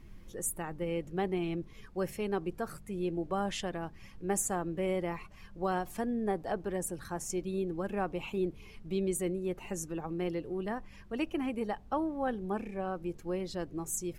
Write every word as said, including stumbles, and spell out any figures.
الاستعداد ما نام، وفينا بتغطية مباشرة مساء امبارح وفند أبرز الخاسرين والرابحين بميزانية حزب العمال الأولى، ولكن هيدي لأول مرة بيتواجد نصيف